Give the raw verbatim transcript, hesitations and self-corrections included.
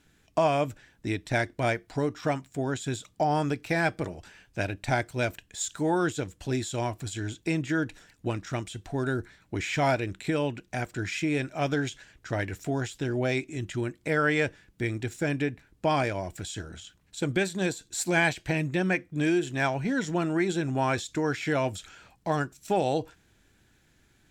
of the attack by pro-Trump forces on the Capitol. That attack left scores of police officers injured. One Trump supporter was shot and killed after she and others tried to force their way into an area being defended by officers. Some business slash pandemic news. Now, here's one reason why store shelves aren't full.